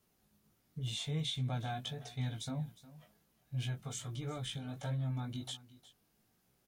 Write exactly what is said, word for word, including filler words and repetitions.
Dzisiejsi badacze twierdzą, że posługiwał się latarnią magiczną.